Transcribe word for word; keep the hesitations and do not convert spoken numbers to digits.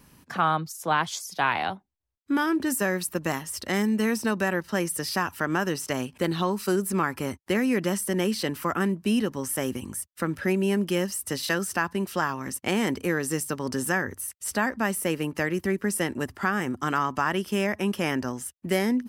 com slash style. Mom deserves the best, and there's no better place to shop for Mother's Day than Whole Foods Market. They're your destination for unbeatable savings, from premium gifts to show-stopping flowers and irresistible desserts. Start by saving thirty-three percent with Prime on all body care and candles. Then